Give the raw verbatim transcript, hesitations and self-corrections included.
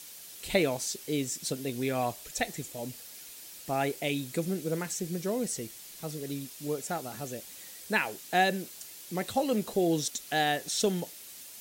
chaos is something we are protected from by a government with a massive majority. Hasn't really worked out that, has it? Now, um, my column caused uh, some